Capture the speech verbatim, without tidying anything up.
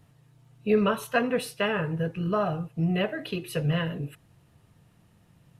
You must understand that love never keeps a man.